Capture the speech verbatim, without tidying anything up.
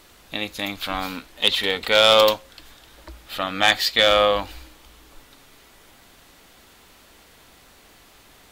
anything from H B O Go, from Mexico,